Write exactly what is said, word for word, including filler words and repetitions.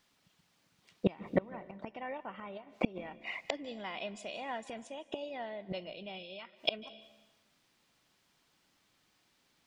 Dạ, đúng rồi, em thấy cái đó rất là hay á. Thì, à, tất nhiên là em sẽ, a, xem xét cái, ơ, đề nghị này á. Em